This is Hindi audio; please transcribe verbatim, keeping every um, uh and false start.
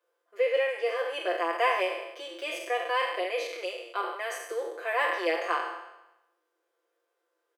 विवरण यह भी बताता है कि किस प्रकार कनिष्क ने अपना स्तूप खड़ा किया था।